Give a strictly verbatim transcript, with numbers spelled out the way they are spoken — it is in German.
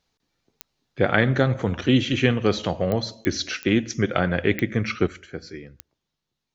Der Eingang von griechischen Restaurants ist stets mit einer eckigen Schrift versehen.